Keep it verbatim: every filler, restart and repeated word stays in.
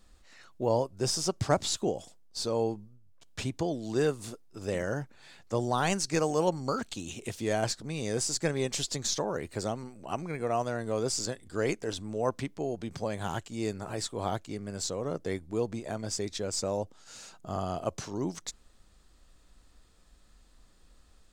Well, this is a prep school, so people live there. The lines get a little murky, if you ask me. This is going to be an interesting story because I'm I'm going to go down there and go, this is great. There's more people will be playing hockey in high school hockey in Minnesota. They will be M S H S L uh, approved.